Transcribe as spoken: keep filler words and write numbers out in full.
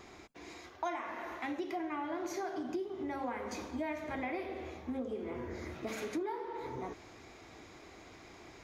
Hola, em dic Arnau Alonso i tinc nou anys i ara us parlaré d'un llibre que es titula